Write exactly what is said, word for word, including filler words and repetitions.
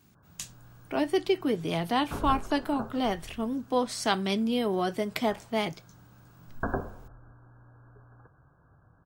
Roedd y digwyddiad ar ffordd y gogledd rhwng bws a menywod yn cerdded.